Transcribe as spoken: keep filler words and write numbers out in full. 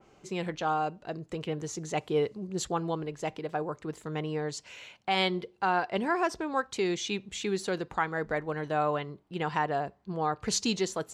At her job, I'm thinking of this executive, this one woman executive I worked with for many years, and uh, and her husband worked too. She she was sort of the primary breadwinner though, and you know had a more prestigious, let's